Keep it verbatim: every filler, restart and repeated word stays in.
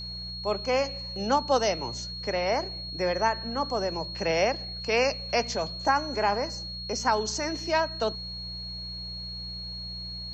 Porque no podemos creer, de verdad, no podemos creer que hechos tan graves, esa ausencia total